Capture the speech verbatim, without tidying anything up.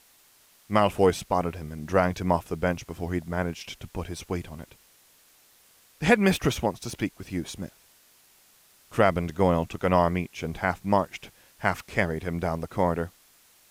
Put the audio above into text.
Malfoy spotted him and dragged him off the bench before he'd managed to put his weight on it. "The headmistress wants to speak with you, Smith." Crabbe and Goyle took an arm each and half marched, half carried him down the corridor.